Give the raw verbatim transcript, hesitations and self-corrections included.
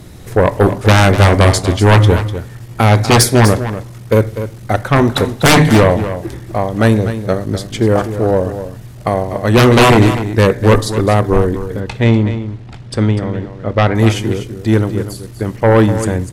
for Oak Drive, Valdosta, Georgia. I just want to, uh, I come to thank you all, uh, mainly, uh, Mister Chair, for uh, a young lady that works at the library uh, came to me on about an issue dealing with the employees, and